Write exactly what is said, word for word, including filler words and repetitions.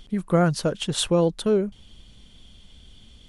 You've grown such a swell too.